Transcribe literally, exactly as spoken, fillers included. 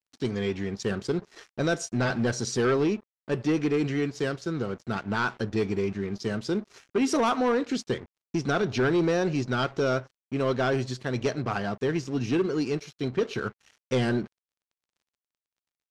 than Adrian Sampson, and that's not necessarily a dig at Adrian Sampson, though it's not not a dig at Adrian Sampson, but he's a lot more interesting. He's not a journeyman. He's not, uh, you know, a guy who's just kind of getting by out there. He's a legitimately interesting pitcher, and